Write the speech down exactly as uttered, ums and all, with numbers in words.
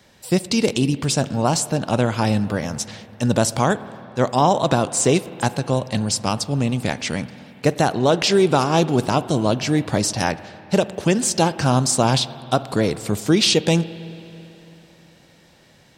fifty to eighty percent less than other high-end brands. And the best part? They're all about safe, ethical, and responsible manufacturing. Get that luxury vibe without the luxury price tag. Hit up quince.com slash upgrade for free shipping